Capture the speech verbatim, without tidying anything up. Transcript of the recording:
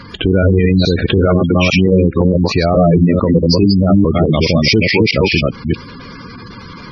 która jest, która ma być niekomercjalna i niekomercyjna, ponieważ nasza przyszłość